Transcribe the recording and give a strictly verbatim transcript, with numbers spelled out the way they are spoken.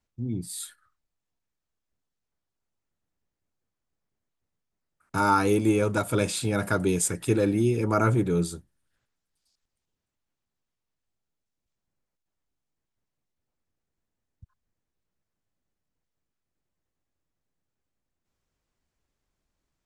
Isso. Ah, ele é o da flechinha na cabeça. Aquele ali é maravilhoso.